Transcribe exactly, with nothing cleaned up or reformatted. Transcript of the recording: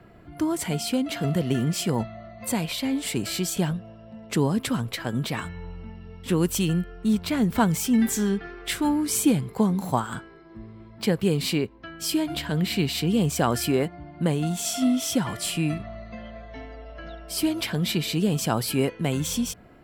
多彩宣城的灵秀在山水诗乡茁壮成长，如今已绽放新姿，出现光华。这便是宣城市实验小学梅溪校区。宣城市实验小学梅溪